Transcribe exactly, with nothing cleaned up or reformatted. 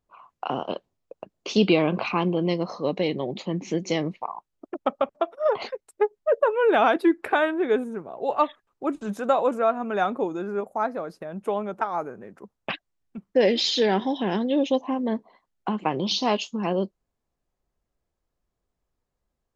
呃替别人看的那个河北农村自建房。他们俩还去看这个是什么？我啊，我只知道我只知道他们两口子是花小钱装个大的那种。对，是，然后好像就是说他们啊，反正晒出来的